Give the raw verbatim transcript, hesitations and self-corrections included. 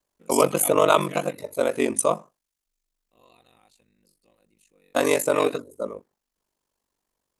هو انت الثانوية العامة بتاعتك كانت سنتين صح؟ اه انا عشان النظام قديم شويه تانية ثانوي وتالتة ثانوي.